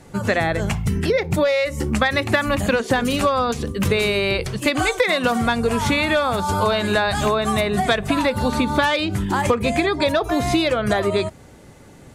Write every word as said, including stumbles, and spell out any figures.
entrar. Y después van a estar nuestros amigos de... Se meten en los mangrulleros o en la o en el perfil de Cusify, porque creo que no pusieron la dirección